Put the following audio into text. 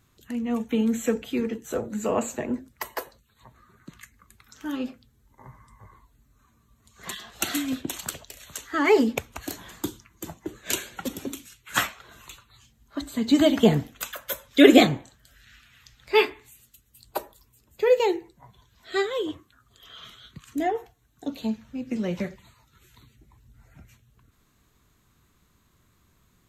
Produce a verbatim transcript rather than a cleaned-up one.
I know, being so cute, it's so exhausting. Hi. Hi. Hi. What's that? Do that again. Do it again. Come here. Do it again. Hi. No? Okay, maybe later.